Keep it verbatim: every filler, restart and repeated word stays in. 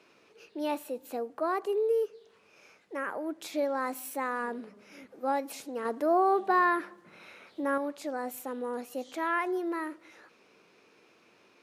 mjeseca u godini. Naučila sam godišnja doba, naučila sam o osjećanjima.